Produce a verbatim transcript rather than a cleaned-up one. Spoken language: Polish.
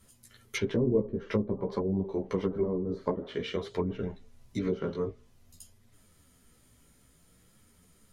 Przeciągła pieszczota pocałunku, pożegnalne zwarcie się spojrzeń i wyszedłem.